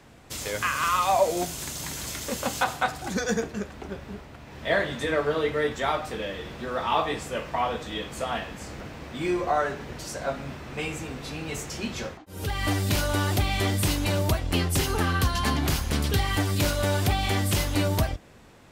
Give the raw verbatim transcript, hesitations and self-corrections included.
Ow! Aaron, you did a really great job today. You're obviously a prodigy in science. You are just an amazing genius teacher. Clap your hands if you're working too hard. Clap your hands if you're working.